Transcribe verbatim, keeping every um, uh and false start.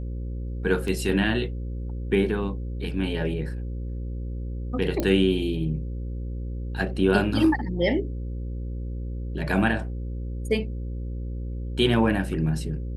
profesional, pero es media vieja. Pero estoy activando. ¿Y filma también? La cámara Sí. tiene buena filmación.